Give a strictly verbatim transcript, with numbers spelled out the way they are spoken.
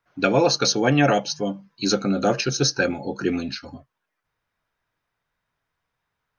Давала скасування рабства і законодавчу систему, окрім іншого.